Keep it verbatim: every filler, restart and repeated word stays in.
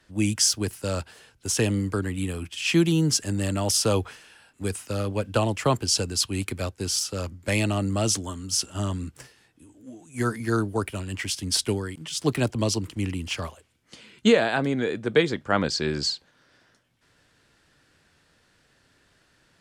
weeks with uh, the San Bernardino shootings, and then also with uh, what Donald Trump has said this week about this uh, ban on Muslims. Um, you're you're working on an interesting story, just looking at the Muslim community in Charlotte. Yeah, I mean, the, the basic premise is